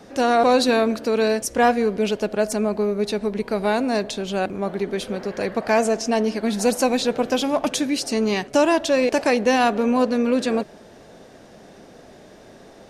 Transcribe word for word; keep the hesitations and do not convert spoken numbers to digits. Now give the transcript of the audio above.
To poziom, który sprawiłby, że te prace mogłyby być opublikowane, czy że moglibyśmy tutaj pokazać na nich jakąś wzorcowość reportażową? Oczywiście nie. To raczej taka idea, by młodym ludziom